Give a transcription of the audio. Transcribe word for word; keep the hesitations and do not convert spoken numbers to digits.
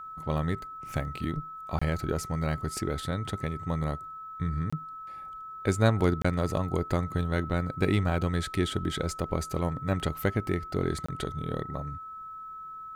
valamit, thank you, ahelyett, hogy azt mondanák, hogy szívesen, csak ennyit mondanak, mhm. Ez nem volt benne az angol tankönyvekben, de imádom, és később is ezt tapasztalom, nem csak feketéktől, és nem csak New Yorkban.